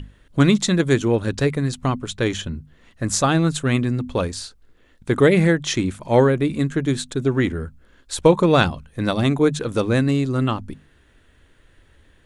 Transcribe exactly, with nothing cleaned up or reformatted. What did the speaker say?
When each individual had taken his proper station, and silence reigned in the place, the gray-haired chief, already introduced to the reader, spoke aloud in the language of the Lenni Lenape.